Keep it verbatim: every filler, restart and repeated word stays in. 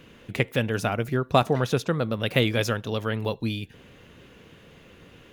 kick vendors out of your platform or system and been like, hey, you guys aren't delivering what we